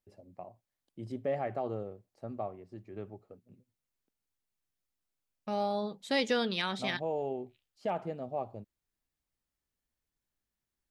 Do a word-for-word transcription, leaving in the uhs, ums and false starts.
城堡，以及北海道的城堡也是绝对不可能的。哦，所以就你要然先，后夏天的话，可能